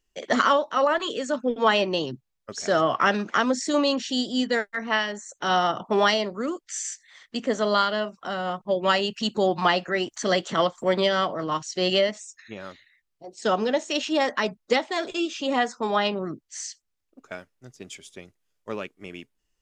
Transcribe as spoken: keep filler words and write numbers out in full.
Al Aulani is a Hawaiian name. Okay. So I'm I'm assuming she either has uh Hawaiian roots because a lot of uh Hawaii people migrate to like California or Las Vegas. Yeah. And so I'm gonna say she has I definitely she has Hawaiian roots. Okay, that's interesting. Or like maybe